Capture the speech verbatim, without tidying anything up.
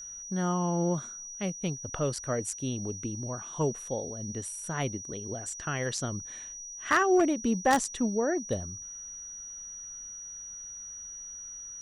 No, I think the postcard scheme would be more hopeful and decidedly less tiresome. How would it be best to word them?